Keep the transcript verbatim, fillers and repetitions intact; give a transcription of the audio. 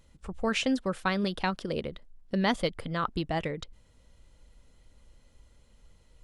Proportions were finely calculated. The method could not be bettered.